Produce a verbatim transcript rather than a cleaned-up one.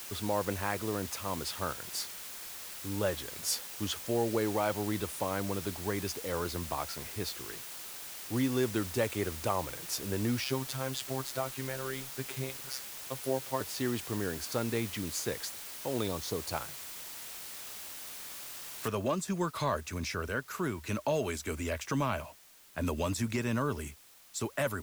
was Marvin Hagler and Thomas Hearns. Legends, whose four-way rivalry defined one of the greatest eras in boxing history. Relive their decade of dominance in the new Showtime sports documentary, The Kings, a four-part series premiering Sunday, June sixth, only on Showtime. For the ones who work hard to ensure their crew can always go the extra mile, and the ones who get in early so everyone